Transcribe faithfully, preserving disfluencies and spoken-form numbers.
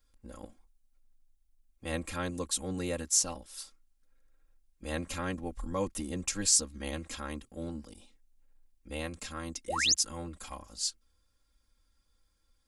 No. Mankind looks only at itself. Mankind will promote the interests of mankind only. Mankind is its own cause.